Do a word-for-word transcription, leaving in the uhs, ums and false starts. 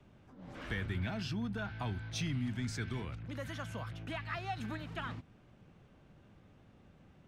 Pedem ajuda ao time vencedor. Me deseja sorte. Pega eles, bonitão!